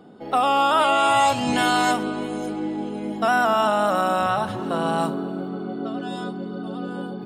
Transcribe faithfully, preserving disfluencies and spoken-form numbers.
Oh no. Oh.